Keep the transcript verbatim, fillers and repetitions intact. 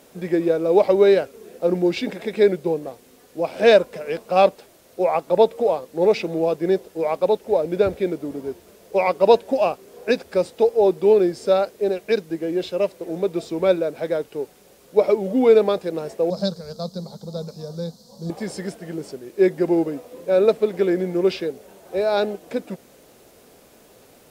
digayaala waxa weeyaan aanu mooshinka ka keeni doonaa waa xeerka ciqaabta oo caqabad ku ah nolosha muwaadiniinta oo caqabad ku ah nidaamkeena dawladeed oo caqabad ku ah cid kasta oo doonaysa in cirdiga iyo sharafta ummadda Soomaaliland hagaagto waxa ugu weyn maanta in haysta waa xeerka ciqaabta maxkamadda dhexyaale nineteen sixty la sameeyay ee gaboobay aan la falgalaynin nolosheen ee aan ka